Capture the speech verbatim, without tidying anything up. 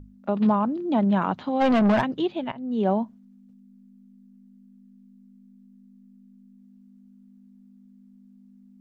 Ờ, món nhỏ nhỏ thôi, mày muốn ăn ít hay là ăn nhiều?